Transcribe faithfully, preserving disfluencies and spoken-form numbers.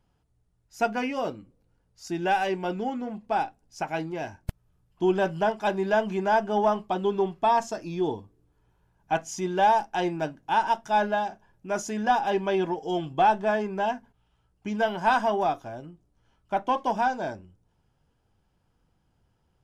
Sa gayon, sila ay manunumpa sa Kanya, tulad ng kanilang ginagawang panunumpa sa iyo, at sila ay nag-aakala na sila ay mayroong bagay na pinanghahawakan, katotohanan.